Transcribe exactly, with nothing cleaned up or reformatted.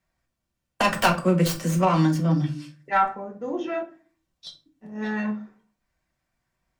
Так, так, вибачте, з вами, з вами. Дякую дуже. Е,